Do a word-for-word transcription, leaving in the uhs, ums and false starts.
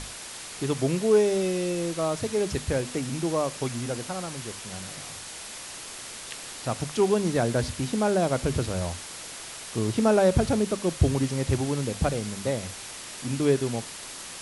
그래서 몽고회가 세계를 제패할 때 인도가 거의 유일하게 살아남은 지역 중에 하나예요. 자, 북쪽은 이제 알다시피 히말라야가 펼쳐져요. 그 히말라야 팔천 미터급 봉우리 중에 대부분은 네팔에 있는데 인도에도 뭐